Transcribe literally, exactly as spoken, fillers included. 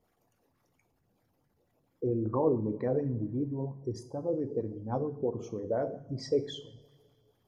El rol de cada individuo estaba determinado por su edad y sexo.